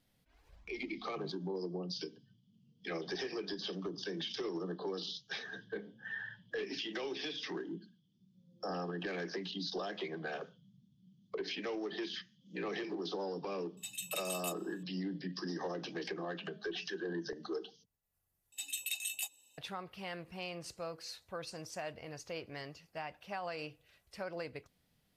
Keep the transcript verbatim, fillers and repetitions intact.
A T V Comics are more the ones that, you know, the Hitler did some good things too. And of course, if you know history, um, again, I think he's lacking in that. But if you know what his, you know, Hitler was all about, uh, it'd be, it'd be pretty hard to make an argument that he did anything good. A Trump campaign spokesperson said in a statement that Kelly totally